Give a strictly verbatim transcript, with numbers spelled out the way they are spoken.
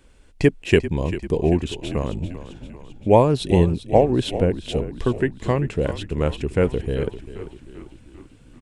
Tip Chipmunk, the oldest son, was in all respects a perfect contrast to Master Featherhead.